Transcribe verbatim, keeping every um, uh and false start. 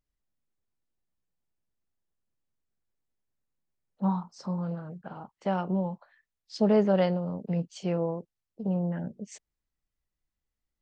あ、そうなんだ。じゃあもう、それぞれの道をみんな、